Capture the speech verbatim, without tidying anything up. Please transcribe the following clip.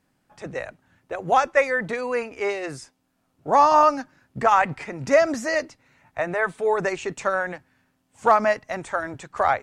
to them. That what they are doing is wrong, God condemns it, and therefore they should turn from it and turn to Christ.